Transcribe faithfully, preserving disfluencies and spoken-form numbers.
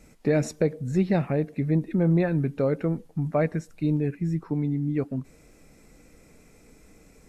Der Aspekt Sicherheit gewinnt immer mehr an Bedeutung um weitestgehende Risikominimierung.